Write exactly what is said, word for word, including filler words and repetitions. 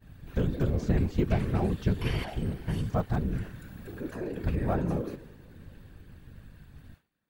Tưởng tượng xem khi bạn nấu cho kiểu này, hành và thành, thành quán hơn.